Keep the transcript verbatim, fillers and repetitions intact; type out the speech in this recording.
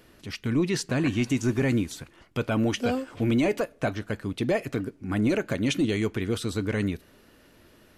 что люди стали ездить за границу, потому что да. у меня это, так же, как и у тебя, эта манера, конечно, я ее привез из-за границы.